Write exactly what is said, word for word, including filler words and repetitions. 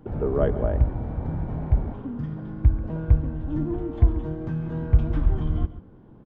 the right way.